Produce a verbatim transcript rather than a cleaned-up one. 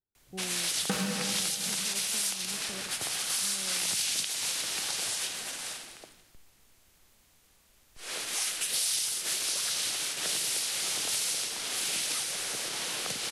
cu